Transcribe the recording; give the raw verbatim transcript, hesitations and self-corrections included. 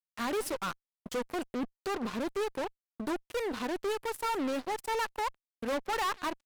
ᱟᱹᱲᱤᱥᱚᱜᱼᱟ ᱡᱚᱠᱷᱚᱱ ᱩᱛᱛᱚᱨ ᱵᱷᱟᱨᱚᱛᱤᱭᱟᱹ ᱠᱚ ᱫᱚᱠᱷᱤᱱ ᱵᱷᱟᱨᱚᱛᱤᱭᱟᱹ ᱠᱚ ᱥᱟᱶ ᱱᱮᱦᱚᱨ ᱥᱟᱞᱟᱜ ᱠᱚ ᱨᱚᱯᱚᱲᱟ ᱟᱨ